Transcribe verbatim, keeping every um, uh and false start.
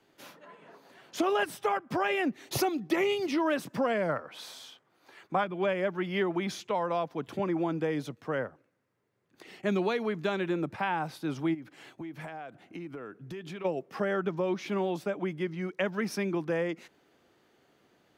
So let's start praying some dangerous prayers. By the way, every year we start off with twenty-one days of prayer. And the way we've done it in the past is we've, we've had either digital prayer devotionals that we give you every single day.